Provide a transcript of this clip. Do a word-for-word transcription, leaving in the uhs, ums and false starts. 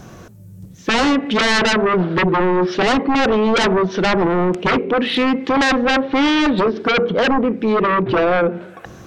Szent Pierre-vos debout, Sainte Marie vos rameaux, que pour chez tous les affaires jusqu'au terme du pire cœur.